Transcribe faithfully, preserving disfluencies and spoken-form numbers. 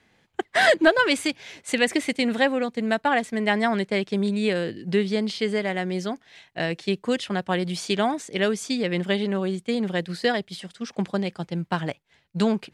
Non, non, mais c'est, c'est parce que c'était une vraie volonté de ma part. La semaine dernière, on était avec Émilie euh, de Vienne chez elle à la maison, euh, qui est coach. On a parlé du silence. Et là aussi, il y avait une vraie générosité, une vraie douceur. Et puis surtout, je comprenais quand elle me parlait. Donc,